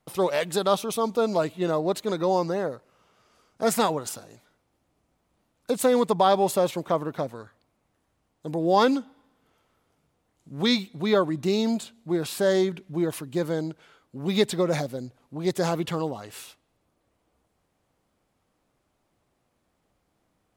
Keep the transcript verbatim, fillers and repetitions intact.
throw eggs at us or something? Like, you know, what's going to go on there? That's not what it's saying. It's saying what the Bible says from cover to cover. Number one, we, we are redeemed, we are saved, we are forgiven, we get to go to heaven, we get to have eternal life.